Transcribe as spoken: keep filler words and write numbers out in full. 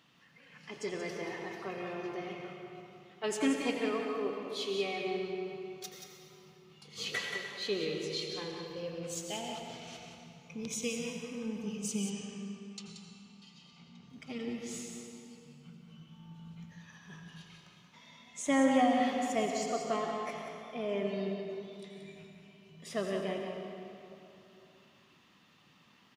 I don't know whether I've got her on there. I was going to pick her up, but she, um, she, she knew, so she climbed up here instead. Can you see her? I don't know whether you can see her. Okay, Elise. So yeah, so I've just got back. Um, so we're going to